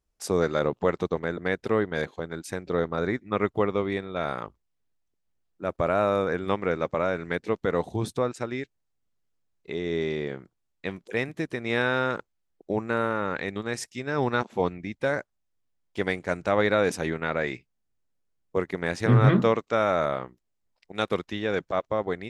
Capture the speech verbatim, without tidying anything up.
So, del aeropuerto tomé el metro y me dejó en el centro de Madrid. No recuerdo bien la, la parada, el nombre de la parada del metro, pero justo al salir, eh, enfrente tenía una, en una esquina, una fondita que me encantaba ir a desayunar ahí, porque me hacían una Ujú. torta, una tortilla de papa